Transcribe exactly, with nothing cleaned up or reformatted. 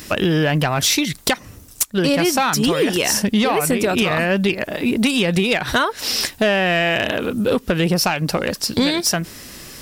i en gammal kyrka. Är det det? Ja, det, det, är det. det är det. Ja. Uh, uppe vid Kaserntorget. Mm. Sen